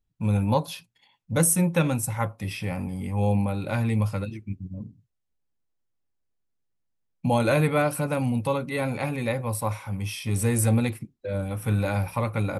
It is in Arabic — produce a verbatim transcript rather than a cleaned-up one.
من الماتش، بس انت ما انسحبتش يعني، هو ما الاهلي ما خدهاش من- ما هو الاهلي بقى خدها من منطلق ايه يعني، الاهلي لعبها صح مش زي الزمالك في في الحركه اللي